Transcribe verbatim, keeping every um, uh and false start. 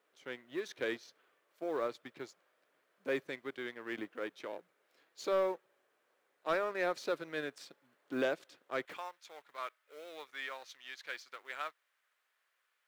use case for us because they think we're doing a really great job. So I only have seven minutes left. I can't talk about all of the awesome use cases that we have.